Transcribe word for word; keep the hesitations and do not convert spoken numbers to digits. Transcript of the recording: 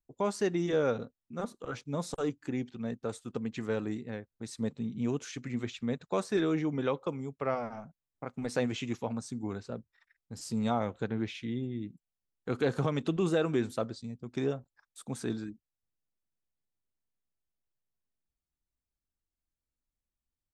qual seria, não, acho que não só em cripto, né? Então, se tu também tiver ali é, conhecimento em, em outros tipos de investimento, qual seria hoje o melhor caminho para para começar a investir de forma segura, sabe? Assim, ah, eu quero investir. Eu quero realmente tudo do zero mesmo, sabe? Assim, então eu queria os conselhos aí.